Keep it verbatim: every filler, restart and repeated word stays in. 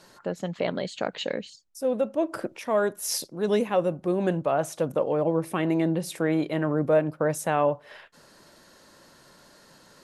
those in family structures. So the book charts really how the boom and bust of the oil refining industry in Aruba and Curacao